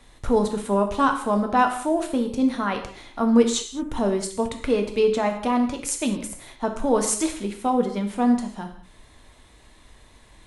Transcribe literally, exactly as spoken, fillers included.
paused before a platform about four feet in height, on which reposed what appeared to be a gigantic sphinx, her paws stiffly folded in front of her.